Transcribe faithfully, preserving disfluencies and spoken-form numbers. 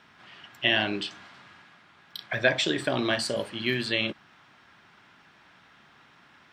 And I've actually found myself using